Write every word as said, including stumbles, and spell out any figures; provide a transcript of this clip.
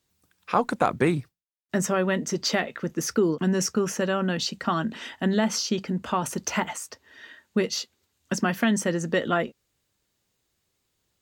How could that be? And so I went to check with the school, and the school said, oh, no, she can't, unless she can pass a test, which, as my friend said, is a bit like